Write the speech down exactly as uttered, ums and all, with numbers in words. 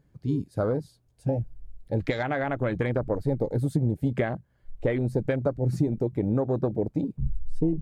ti, ¿sabes? Sí. El que gana, gana con el treinta por ciento. Eso significa que hay un setenta por ciento que no votó por ti. Sí,